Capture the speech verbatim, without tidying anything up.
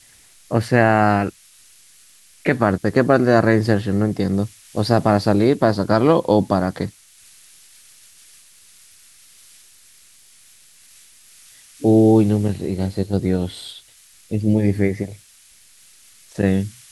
O sea, ¿qué parte? ¿Qué parte de la reinserción? No entiendo. O sea, ¿para salir, para sacarlo o para qué? Uy, no me digas eso, Dios. Es muy difícil. Sí.